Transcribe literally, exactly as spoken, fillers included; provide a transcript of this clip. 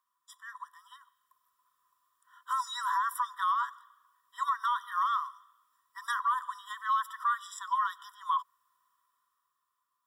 Spirit within you, whom you have from God. You are not your own. Isn't that right? When you gave your life to Christ, you said, Lord, I give you my